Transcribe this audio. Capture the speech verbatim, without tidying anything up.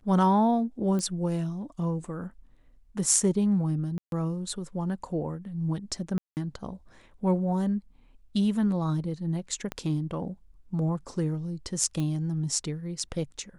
When all was well over, the sitting women rose with one accord and went to the mantel, where one even lighted an extra candle more clearly to scan the mysterious picture.